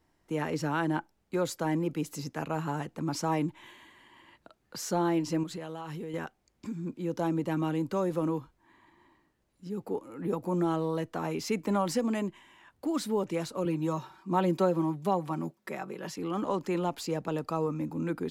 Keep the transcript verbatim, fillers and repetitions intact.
Ja isä aina jostain nipisti sitä rahaa, että mä sain, sain semmoisia lahjoja, jotain mitä mä olin toivonut, joku, joku nalle. Tai sitten oli semmoinen, kuusivuotias olin jo, mä olin toivonut vauvanukkeja vielä. Silloin oltiin lapsia paljon kauemmin kuin nykyisin.